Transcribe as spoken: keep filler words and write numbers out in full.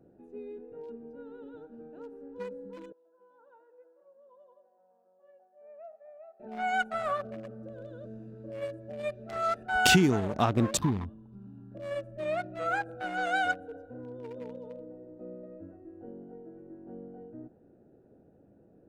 Kiel-Agentur.